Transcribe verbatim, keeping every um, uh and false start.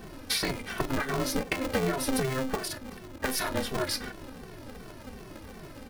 same amount as anything else that's in your person. That's how this works.